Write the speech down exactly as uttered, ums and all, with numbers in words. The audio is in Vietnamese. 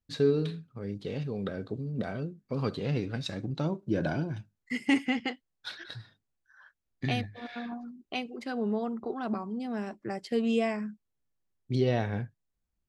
xưa hồi trẻ thì còn đỡ, cũng đỡ. Ở hồi trẻ thì phản xạ cũng tốt, giờ đỡ rồi. Em ờ, em cũng chơi một môn cũng là bóng nhưng mà là chơi bia. Bia hả?